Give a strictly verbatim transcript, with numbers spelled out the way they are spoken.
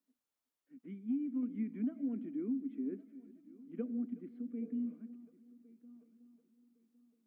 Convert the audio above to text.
The evil you do not want to do, which is, you don't want to disobey God.